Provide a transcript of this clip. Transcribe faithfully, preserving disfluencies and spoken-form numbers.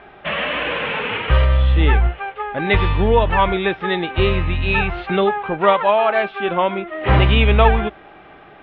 Shit. A nigga grew up, homie, listening to Eazy-E, Snoop, Corrupt, all that shit, homie. Nigga, even though we was